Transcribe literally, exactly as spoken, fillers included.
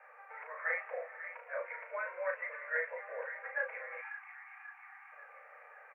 We're grateful. Now, give me one more thing to be grateful for. What does that give me?